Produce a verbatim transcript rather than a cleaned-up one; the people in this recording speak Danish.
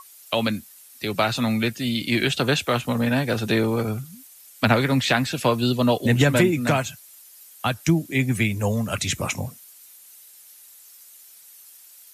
Jo, men det er jo bare sådan nogle lidt i, i øst- og vest-spørgsmål, mener jeg ikke? Altså, det er jo... Øh, man har jo ikke nogen chance for at vide, hvornår... Jamen, jeg ved godt, at du ikke ved nogen af de spørgsmål.